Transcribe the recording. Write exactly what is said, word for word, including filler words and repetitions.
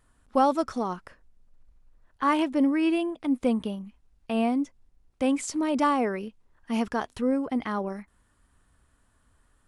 Twelve o'clock. I have been reading and thinking, and, thanks to my diary, I have got through an hour.